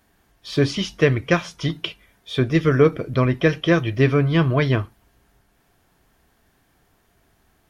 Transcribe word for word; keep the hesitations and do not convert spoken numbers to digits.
Ce système karstique se développe dans les calcaires du Dévonien moyen.